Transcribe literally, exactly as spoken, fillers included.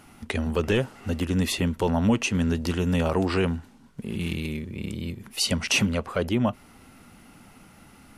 эм вэ дэ, наделены всеми полномочиями, наделены оружием и, и всем, чем необходимо.